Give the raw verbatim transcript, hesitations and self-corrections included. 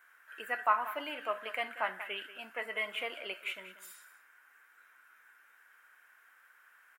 is a powerfully Republican country in presidential elections.